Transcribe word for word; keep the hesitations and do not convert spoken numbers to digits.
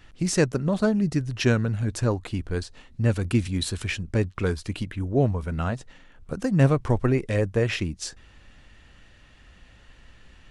He said that not only did the German hotel keepers never give you sufficient bedclothes to keep you warm overnight, but they never properly aired their sheets.